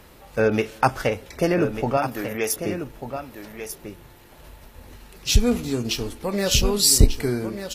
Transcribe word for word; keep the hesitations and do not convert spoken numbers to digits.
Euh, mais après, quel est le euh, programme de l'U S P? Quel est le programme de l'U S P? Je vais vous dire une chose. Première chose, c'est que